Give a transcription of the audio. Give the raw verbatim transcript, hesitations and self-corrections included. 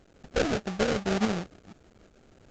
Это было бы, ну,